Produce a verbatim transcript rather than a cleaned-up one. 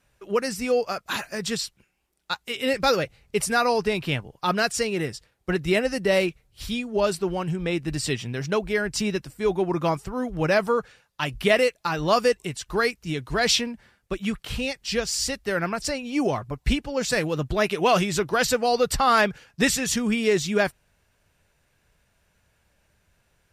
What is the old, uh, I just, uh, it, by the way, it's not all Dan Campbell. I'm not saying it is. But at the end of the day, he was the one who made the decision. There's no guarantee that the field goal would have gone through, whatever. I get it. I love it. It's great, the aggression. But you can't just sit there, and I'm not saying you are, but people are saying, well, the blanket, well, he's aggressive all the time. This is who he is. You have